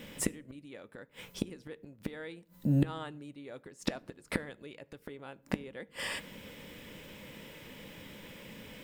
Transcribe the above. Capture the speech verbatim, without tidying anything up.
considered mediocre. He has written very non-mediocre stuff that is currently at the Fremont Theater.